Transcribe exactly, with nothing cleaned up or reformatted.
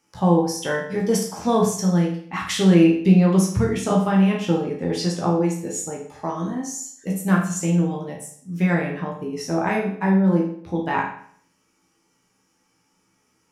post, or you're this close to like actually being able to support yourself financially. There's just always this like promise. It's not sustainable and it's very unhealthy. So I, I really pulled back.